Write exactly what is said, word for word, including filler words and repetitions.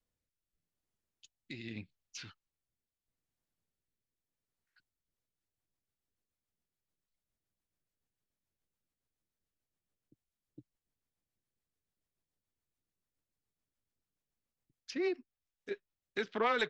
Y sí, sí, e- es probable